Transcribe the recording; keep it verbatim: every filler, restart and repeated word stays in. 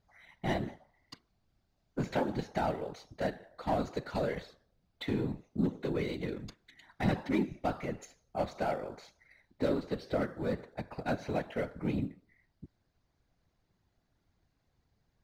And let's start with the style rules that cause the colors to look the way they do. I have three buckets of style rules. Those that start with a, a selector of green,